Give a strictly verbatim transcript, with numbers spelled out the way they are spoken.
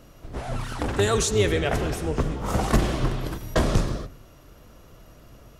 To ja już nie wiem, jak to jest możliwe.